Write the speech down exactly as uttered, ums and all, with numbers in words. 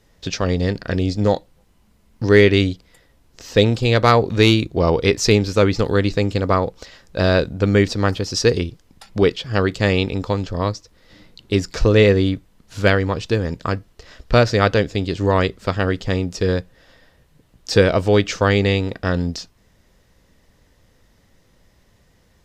to training, and he's not really thinking about the, well, it seems as though he's not really thinking about uh, the move to Manchester City, which Harry Kane, in contrast, is clearly very much doing. I personally, I don't think it's right for Harry Kane to to avoid training and